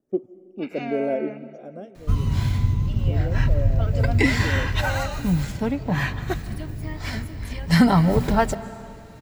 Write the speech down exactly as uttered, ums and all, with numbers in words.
Bukan belain anaknya. Iya. Kalau zaman dulu. 무슨 소리가? 난 아무것도 하지